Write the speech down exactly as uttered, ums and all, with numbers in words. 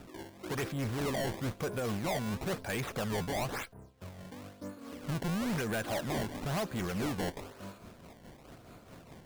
But if you've realised you've put the wrong toothpaste on your brush, you can use a red hot malt to help you remove it.